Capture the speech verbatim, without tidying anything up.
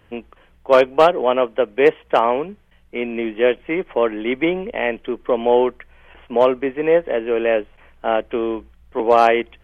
Coigbur, one of the best towns in New Jersey for living and to promote small business as well as uh, to provide